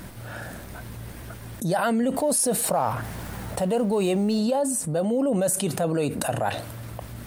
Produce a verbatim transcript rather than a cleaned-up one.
የአምልኮ ስፍራ ተደርጎ የሚያዝ በሙሉ መስጊድ ተብሎ ይጠራል